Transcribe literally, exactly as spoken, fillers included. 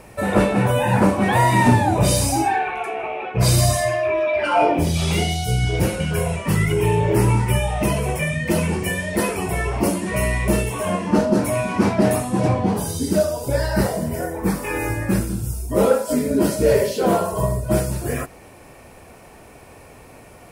Station.